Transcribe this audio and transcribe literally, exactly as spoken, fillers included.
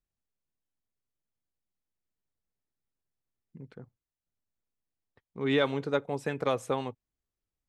Então, não ia muito da concentração.